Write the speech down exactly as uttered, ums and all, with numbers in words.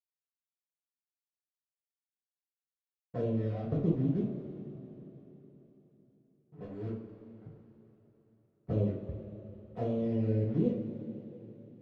آه، اعتقد جوجل. مظبوط. طيب. آه ليه